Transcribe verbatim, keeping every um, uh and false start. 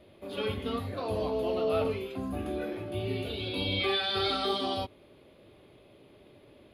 水と恋する